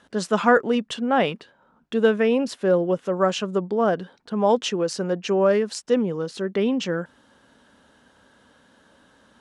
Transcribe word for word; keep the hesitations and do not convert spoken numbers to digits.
Does the heart leap tonight? Do the veins fill with the rush of the blood, tumultuous in the joy of stimulus or danger?